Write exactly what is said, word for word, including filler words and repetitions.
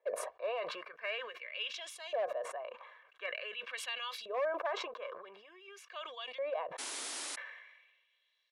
And you can pay with your H S A F S A. Get eighty percent off your impression kit when you use code WONDERY at